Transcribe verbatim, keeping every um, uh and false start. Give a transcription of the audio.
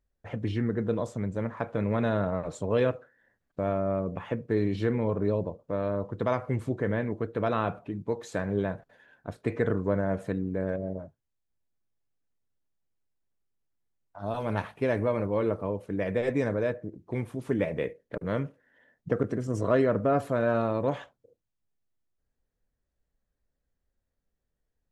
بحب الجيم جدا اصلا من زمان حتى من وانا صغير. فبحب الجيم والرياضه، فكنت بلعب كونغ فو كمان، وكنت بلعب كيك بوكس يعني. لا افتكر وانا في ال اه ما انا هحكي لك بقى، ما انا بقول لك اهو، في الاعدادي انا بدات كونغ فو في الاعدادي، تمام. ده كنت لسه صغير بقى فرحت.